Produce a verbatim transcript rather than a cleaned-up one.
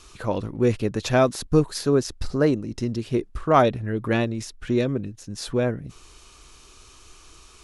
He called her wicked. The child spoke so as plainly to indicate pride in her granny's preeminence in swearing.